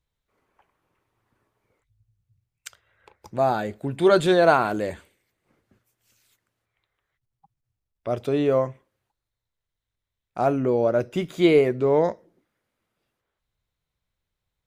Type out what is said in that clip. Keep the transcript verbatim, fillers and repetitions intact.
Vai, cultura generale. Parto io? Allora, ti chiedo